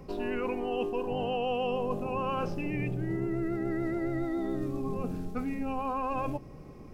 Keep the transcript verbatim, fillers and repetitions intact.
Sur mon front taciturne, viens